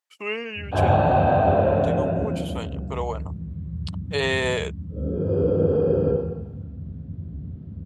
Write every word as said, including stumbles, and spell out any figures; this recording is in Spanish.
Sueño, chamo. Tengo mucho sueño, pero bueno. Eh,